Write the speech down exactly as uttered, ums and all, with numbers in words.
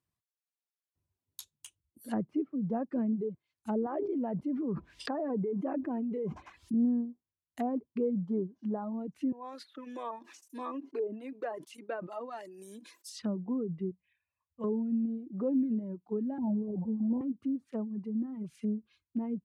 lateef jákàndé aláàjì lateef káyọ̀dé jákándé ní lkj làwọn tí wọ́n sún mọ́ ń pè nígbà tí bàbá wà ní sango-ọta òun ní gómìnà èkó láàrin ọdún nineteen seventy nine sí